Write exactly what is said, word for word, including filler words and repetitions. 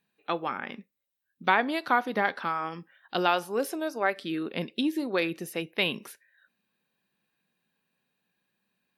a wine. buy me a coffee dot com allows listeners like you an easy way to say thanks